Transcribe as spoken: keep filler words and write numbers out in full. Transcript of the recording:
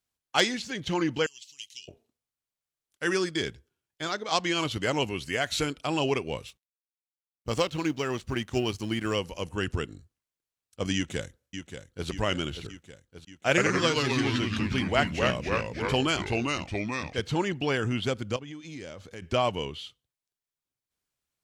I used to think Tony Blair was pretty cool. I really did. And I'll be honest with you, I don't know if it was the accent. I don't know what it was. But I thought Tony Blair was pretty cool as the leader of, of Great Britain, of the U K, U K as a prime minister. As U K, as U K. I didn't realize he was a complete whack job until now. Until now. Until now. At Tony Blair, who's at the W E F at Davos,